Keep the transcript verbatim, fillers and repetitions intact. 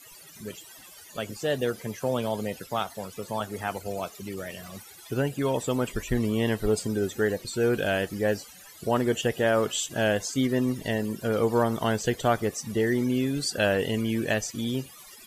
which, like you said, they're controlling all the major platforms, so it's not like we have a whole lot to do right now. So thank you all so much for tuning in and for listening to this great episode. Uh, if you guys want to go check out uh, Steven and uh, over on, on his TikTok, it's Dairy Muse, uh, M U S E.